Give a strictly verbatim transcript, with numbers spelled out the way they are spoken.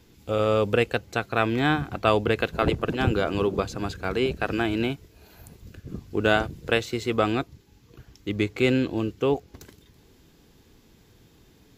e, bracket cakramnya atau bracket kalipernya nggak ngerubah sama sekali, karena ini udah presisi banget, dibikin untuk